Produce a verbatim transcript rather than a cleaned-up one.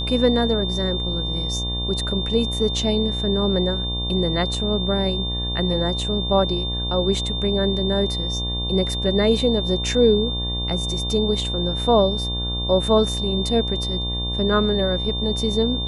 Give another example of this, which completes the chain of phenomena in the natural brain and the natural body I wish to bring under notice in explanation of the true, as distinguished from the false, or falsely interpreted, phenomena of hypnotism